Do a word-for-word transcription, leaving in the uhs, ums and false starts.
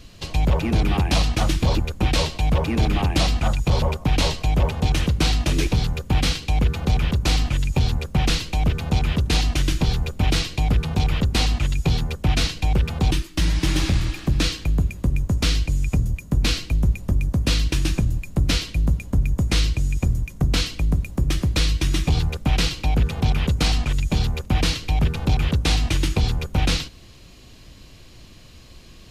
in the mind, in the mind.